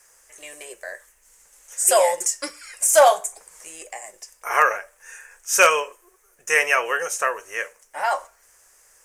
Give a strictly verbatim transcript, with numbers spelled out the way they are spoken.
new neighbor. Sold. Sold. The end. All right. So, Danielle, we're going to start with you. Oh.